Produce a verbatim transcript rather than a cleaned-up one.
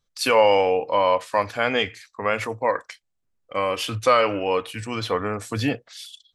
叫呃 Frontenac Provincial Park，呃是在我居住的小镇附近。